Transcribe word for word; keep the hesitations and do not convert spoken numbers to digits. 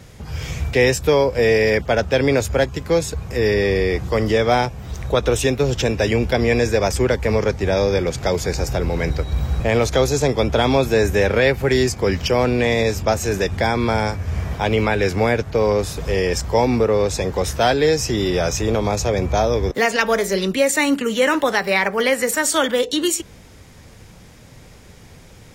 Que esto, eh, para términos prácticos, eh, conlleva cuatrocientos ochenta y uno camiones de basura que hemos retirado de los cauces hasta el momento. En los cauces encontramos desde refris, colchones, bases de cama, animales muertos, eh, escombros en costales y así nomás aventado. Las labores de limpieza incluyeron poda de árboles, desasolve y visita.